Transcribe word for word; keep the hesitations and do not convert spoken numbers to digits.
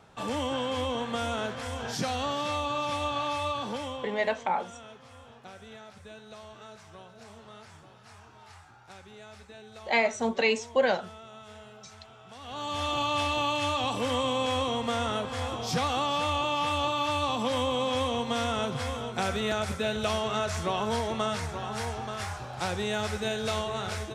Primeira fase. É, são três por ano.